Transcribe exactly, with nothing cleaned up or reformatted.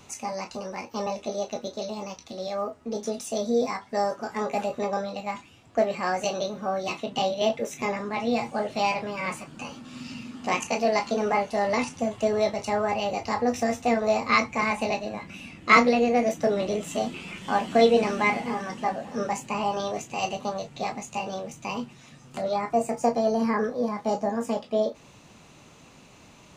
इसका lucky number M L के लिए, कभी के लिए, नाइट के लिए, वो डिजिट से ही आप लोगों को अंक देखने को मिलेगा। कोई भी हाउस एंडिंग हो या फिर डायरेक्ट उसका नंबर ही क्वालिफायर में आ सकता है। तो आज का जो लकी नंबर जो लास्ट चलते हुए बचा हुआ रहेगा, तो आप लोग सोचते होंगे आग कहाँ से लगेगा। आग लगेगा दोस्तों मिडिल से, और कोई भी नंबर मतलब बचता है नहीं बचता है, देखेंगे क्या बचता है नहीं बचता है। तो यहाँ पे सबसे पहले हम यहाँ पे दोनों साइड पे